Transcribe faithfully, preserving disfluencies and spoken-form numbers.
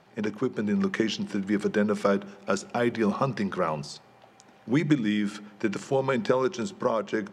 and equipment in locations that we have identified as ideal hunting grounds. We believe that the former intelligence project